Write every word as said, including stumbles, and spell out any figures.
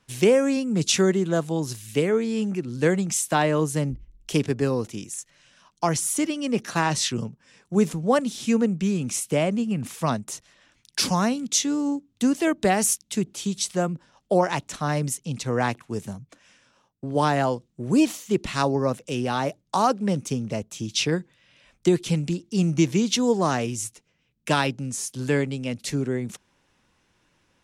varying maturity levels, varying learning styles and capabilities, are sitting in a classroom with one human being standing in front, trying to do their best to teach them or at times interact with them. While with the power of A I augmenting that teacher, there can be individualized guidance, learning, and tutoring.